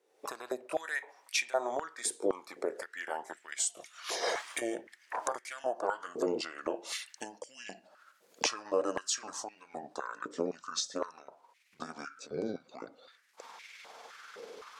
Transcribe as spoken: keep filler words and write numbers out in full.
Le letture ci danno molti spunti per capire anche questo. E partiamo però dal Vangelo, in cui c'è una relazione fondamentale che ogni cristiano deve comunque